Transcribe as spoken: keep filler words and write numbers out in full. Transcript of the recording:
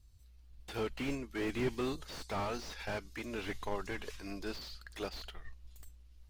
Thirteen variable stars have been recorded in this cluster.